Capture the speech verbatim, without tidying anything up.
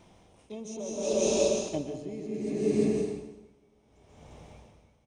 insects and diseases.